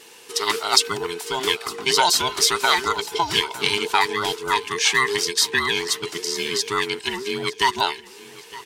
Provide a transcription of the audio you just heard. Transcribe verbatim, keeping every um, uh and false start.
Aspirin filmmaker. He's also a survivor of polio. The eighty-five-year-old director shared his experience with the disease during an interview with Deadline.